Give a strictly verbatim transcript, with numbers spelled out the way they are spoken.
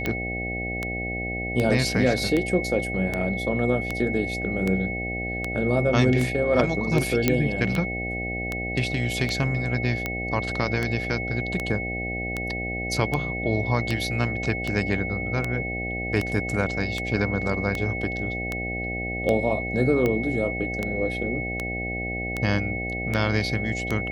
Ya, Neyse ya işte. şey çok saçma ya. Hani sonradan fikir değiştirmeleri. Hani madem Hani böyle bir bir şey var hem o aklınıza kadar fikir söyleyin yani. değiştirdiler. İşte yüz seksen bin lira diye artık K D V diye fiyat belirttik ya. Sabah oha gibisinden bir tepkiyle geri döndüler ve beklettiler. Tabii hiçbir şey demediler, daha cevap bekliyoruz. Oha, ne kadar oldu cevap beklemeye başladı? Yani neredeyse bir üç dört